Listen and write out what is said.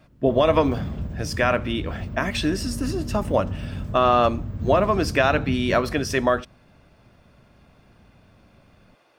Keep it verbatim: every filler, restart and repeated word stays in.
Well, one of them has got to be. Actually, this is this is a tough one. Um, one of them has got to be. I was going to say Mark.